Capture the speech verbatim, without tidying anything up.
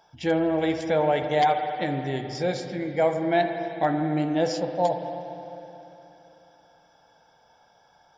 generally fill a gap in the existing government or municipal